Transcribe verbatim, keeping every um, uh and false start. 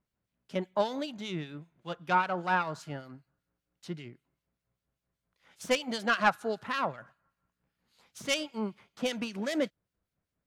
can only do what God allows him to do. Satan does not have full power. Satan can be limited